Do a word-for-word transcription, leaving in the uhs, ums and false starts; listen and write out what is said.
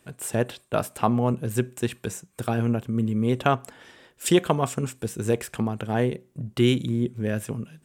Z, das Tamron siebzig bis dreihundert Millimeter, vier Komma fünf bis sechs Komma drei D I Version